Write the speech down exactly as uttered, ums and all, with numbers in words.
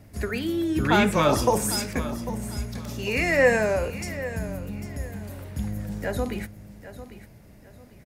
Three, Three puzzles. puzzles. Cute. Those will be. Those will be.